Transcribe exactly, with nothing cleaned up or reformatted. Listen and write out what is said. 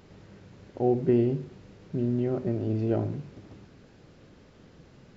Obey Mimeo and Ezion